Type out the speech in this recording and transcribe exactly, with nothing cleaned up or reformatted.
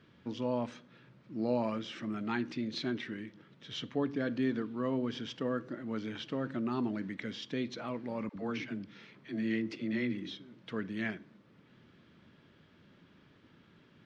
off laws from the nineteenth century to support the idea that Roe was historic was a historic anomaly because states outlawed abortion in the eighteen eighties toward the end.